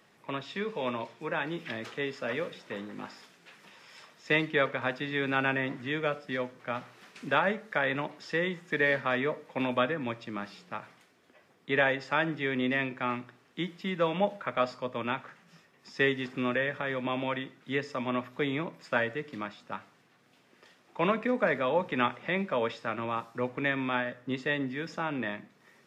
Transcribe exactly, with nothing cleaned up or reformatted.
この州法の裏に掲載をしています。せんきゅうひゃくはちじゅうななねんじゅうがつよっか、だいいっかいの聖日礼拝をこの場で持ちました。以来さんじゅうにねんかん一度も欠かすことなく、誠実の礼拝を守り、イエス様の福音を伝えてきました。この教会が大きな変化をしたのは、ろくねんまえ、にせんじゅうさんねん、